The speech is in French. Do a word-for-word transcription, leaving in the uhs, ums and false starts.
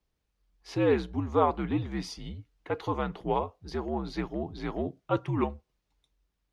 seize boulevard de l'Helvétie, quatre-vingt-trois, zéro zéro zéro à Toulon